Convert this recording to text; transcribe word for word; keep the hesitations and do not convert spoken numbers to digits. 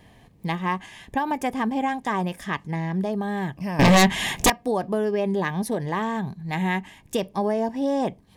นะคะเพราะมันจะทำให้ร่างกายในขาดน้ำได้มากนะคะจะปวดบริเวณหลังส่วนล่างนะคะเจ็บอวัยวะเพศ